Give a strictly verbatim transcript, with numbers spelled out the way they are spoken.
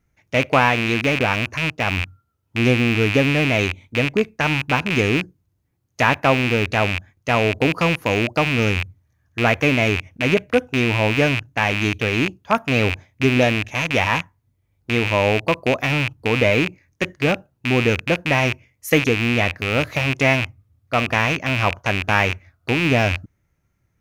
Trải qua nhiều giai đoạn thăng trầm, nhưng người dân nơi này vẫn quyết tâm bám giữ. Trả công người trồng, trầu cũng không phụ công người. Loại cây này đã giúp rất nhiều hộ dân tại Vị Thủy thoát nghèo, vươn lên khá giả. Nhiều hộ có của ăn, của để, tích góp, mua được đất đai, xây dựng nhà cửa khang trang. Con cái ăn học thành tài cũng nhờ